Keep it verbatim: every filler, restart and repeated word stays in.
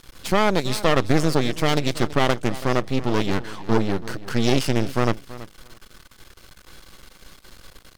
Trying to, you start a business, or you're trying to get your product in front of people, or your or your creation in front of